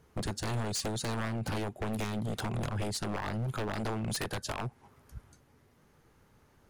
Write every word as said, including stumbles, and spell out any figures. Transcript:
侄仔去小西灣體育館嘅兒童遊戲室玩，佢玩到唔捨得走